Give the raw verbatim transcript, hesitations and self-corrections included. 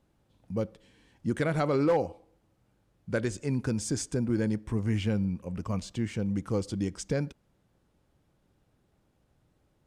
But you cannot have a law that is inconsistent with any provision of the Constitution, because to the extent